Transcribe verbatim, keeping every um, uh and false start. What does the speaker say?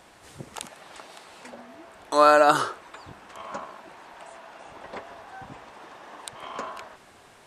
Voilà.